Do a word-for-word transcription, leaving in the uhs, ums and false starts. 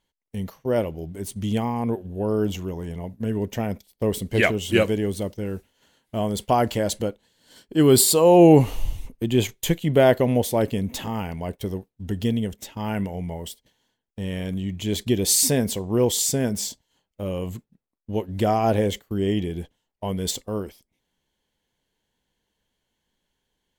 incredible. It's beyond words, really. You know, maybe we'll try and throw some pictures yep, and yep. videos up there on this podcast, but it was so, it just took you back almost like in time, like to the beginning of time almost. And you just get a sense, a real sense of what God has created on this earth.